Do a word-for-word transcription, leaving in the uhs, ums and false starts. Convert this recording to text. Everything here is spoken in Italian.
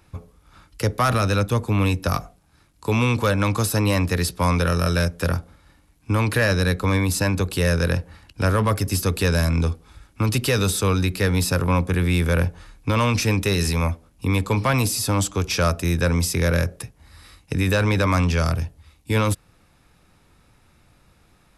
che parla della tua comunità. Comunque non costa niente rispondere alla lettera. Non credere come mi sento chiedere, la roba che ti sto chiedendo. Non ti chiedo soldi che mi servono per vivere, non ho un centesimo. I miei compagni si sono scocciati di darmi sigarette e di darmi da mangiare. Io non